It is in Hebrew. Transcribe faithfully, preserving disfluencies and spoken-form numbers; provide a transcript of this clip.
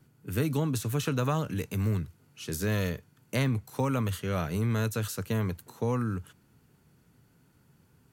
ויגרום בסופו של דבר לאמון, שזה אם כל המחירה. אם היה צריך לסכם את כל